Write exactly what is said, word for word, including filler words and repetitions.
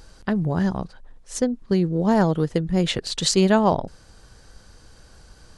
I'm wild, simply wild with impatience to see it all.